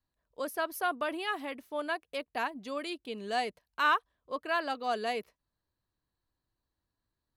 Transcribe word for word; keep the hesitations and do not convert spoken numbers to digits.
ओ सबसँ बढ़िया हेडफोनक एकटा जोड़ी किनलथि आ ओकरा लगौलथि।